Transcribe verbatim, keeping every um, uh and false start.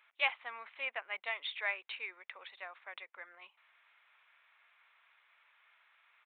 Yes, and we'll see that they don't stray too, retorted Elfreda grimly.